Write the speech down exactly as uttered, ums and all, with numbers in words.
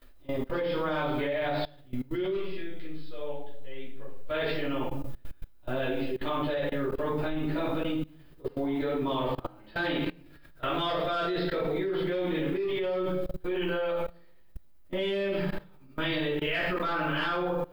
and pressurized gas, you really should consult a professional. Uh, you should contact your propane company before you go to modify the tank. I modified this a couple years ago, did a video, put it up, and man, after about an hour,